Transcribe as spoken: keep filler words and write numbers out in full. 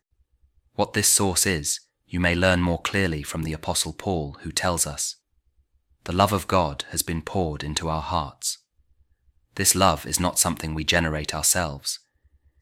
What this source is, you may learn more clearly from the Apostle Paul, who tells us, "The love of God has been poured into our hearts." This love is not something we generate ourselves.